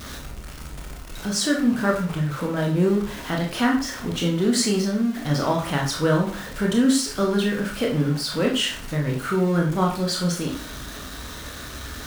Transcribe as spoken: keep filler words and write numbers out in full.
A certain carpenter whom I knew had a cat which in due season, as all cats will, produced a litter of kittens, which, very cruel and thoughtless was the